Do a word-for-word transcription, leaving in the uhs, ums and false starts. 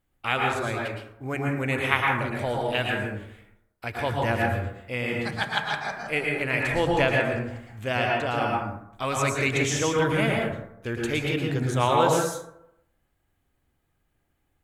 I was like, when when it happened, I called Evan. I called Devin, and, and and I told Devin that um, I was like, they just showed their hand. They're taking Gonzalez